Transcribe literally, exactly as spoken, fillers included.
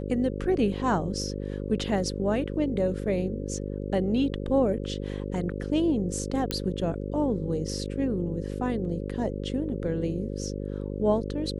In the pretty house, which has white window frames, a neat porch, and clean steps which are always strewn with finely cut juniper leaves, Walter's